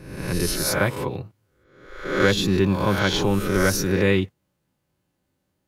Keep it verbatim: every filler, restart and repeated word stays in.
and disrespectful. Gretchen didn't contact Sean for the rest of the day.